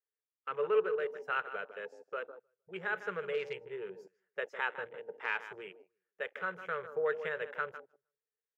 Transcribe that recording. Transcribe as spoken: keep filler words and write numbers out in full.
I'm a little bit late to talk about this, but we have some amazing news that's happened in the past week that comes from four chan, that comes